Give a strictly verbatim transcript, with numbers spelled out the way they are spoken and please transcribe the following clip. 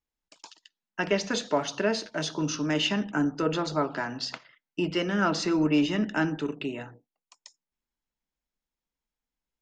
Aquestes postres es consumeixen en tots els Balcans, i tenen el seu origen en Turquia.